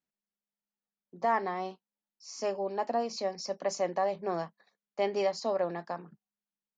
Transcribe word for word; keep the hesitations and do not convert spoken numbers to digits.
Dánae, según la tradición, se presenta desnuda, tendida sobre una cama.